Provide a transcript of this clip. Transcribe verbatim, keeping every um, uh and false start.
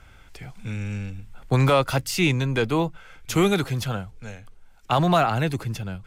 같아요. 음. 뭔가 같이 있는데도 조용해도 괜찮아요. 네. 아무 말 안 해도 괜찮아요.